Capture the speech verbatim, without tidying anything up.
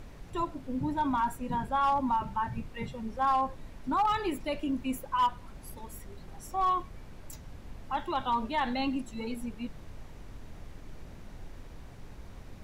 to kupunguza maasira zao, ma, ma depression zao. No one is taking this up so serious. So watu wataongea mengi juu ya hizi vitu.